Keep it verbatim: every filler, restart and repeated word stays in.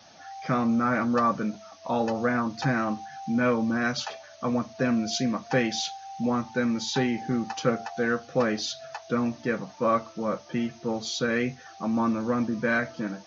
Come night, I'm robbing all around town. No mask, I want them to see my face. Want them to see who took their place. Don't give a fuck what people say. I'm on the run, be back in a